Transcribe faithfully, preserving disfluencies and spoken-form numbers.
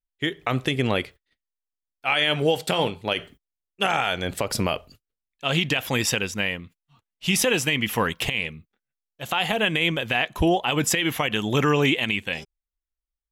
Here, I'm thinking like, I am Wolf Tone, like, ah, and then fucks him up. Oh, he definitely said his name. He said his name before he came. If I had a name that cool, I would say before I did literally anything.